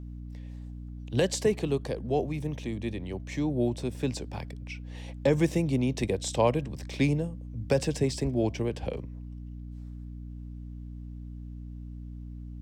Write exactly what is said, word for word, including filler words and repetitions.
Let's take a look at what we've included in your Pure Water filter package. Everything you need to get started with cleaner, better tasting water at home.